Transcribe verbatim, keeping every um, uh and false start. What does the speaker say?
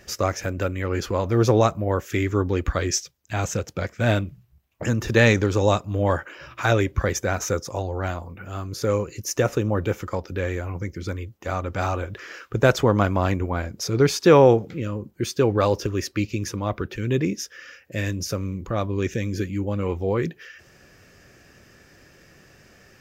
stocks hadn't done nearly as well. There was a lot more favorably priced assets back then. And today there's a lot more highly priced assets all around. Um, so it's definitely more difficult today. I don't think there's any doubt about it, but that's where my mind went. So there's still, you know, there's still relatively speaking some opportunities and some probably things that you want to avoid.